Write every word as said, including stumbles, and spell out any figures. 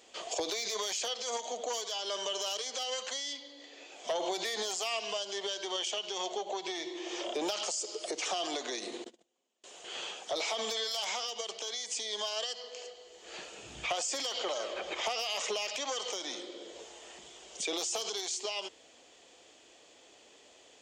خدای د بشر د حقوقو او د علمبرداري دعوه کوي او په دې نظام باندې بیا د بشر د حقوقو د نقص اتهام لګوي. الحمدلله هغه برتري چې امارت حاصل کړه، هغه اخلاقی برتري چې له صدر اسلام